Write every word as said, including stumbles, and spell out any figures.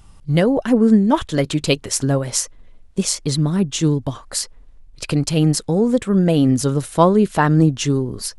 No, I will not let you take this, Lois. This is my jewel box. It contains all that remains of the Folly family jewels.